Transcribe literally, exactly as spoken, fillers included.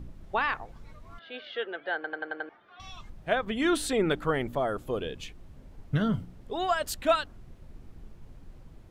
Wow. She shouldn't have done that. Have you seen the crane fire footage? No. Let's cut